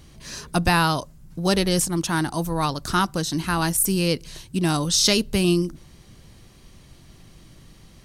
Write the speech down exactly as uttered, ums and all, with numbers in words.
about what it is that I'm trying to overall accomplish and how I see it, you know, shaping